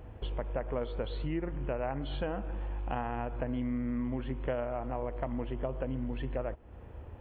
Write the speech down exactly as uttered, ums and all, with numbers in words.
Espectacles de circ, de dansa, eh, tenim música, en el camp musical tenim música de